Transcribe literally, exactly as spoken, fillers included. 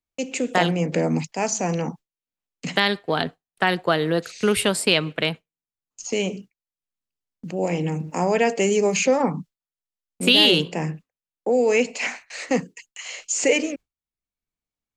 Ketchup Tal, también, pero mostaza no. tal cual, tal cual, lo excluyo siempre. Sí, bueno, ahora te digo yo. Mirá Sí, esta. Uh, esta. Ser